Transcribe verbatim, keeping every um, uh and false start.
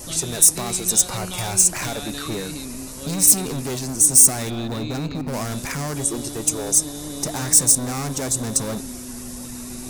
that sponsors this podcast, How to Be Queer. U C envisions a society where young people are empowered as individuals to access non-judgmental and